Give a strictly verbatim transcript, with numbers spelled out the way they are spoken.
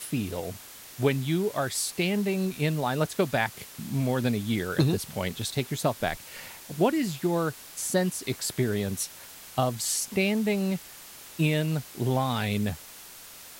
feel when you are standing in line? Let's go back more than a year at mm-hmm. this point. Just take yourself back. What is your sense experience of standing in line